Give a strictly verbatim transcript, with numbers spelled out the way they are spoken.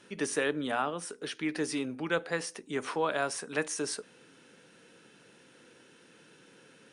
Desselben Jahres spielte sie in Budapest ihr vorerst letztes